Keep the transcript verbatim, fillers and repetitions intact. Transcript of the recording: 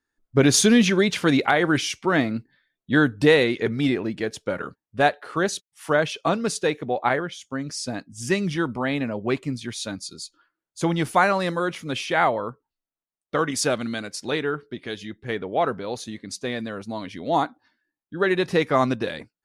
But as soon as you reach for the Irish Spring, your day immediately gets better. That crisp, fresh, unmistakable Irish Spring scent zings your brain and awakens your senses. So when you finally emerge from the shower, thirty-seven minutes later, because you pay the water bill so you can stay in there as long as you want, you're ready to take on the day.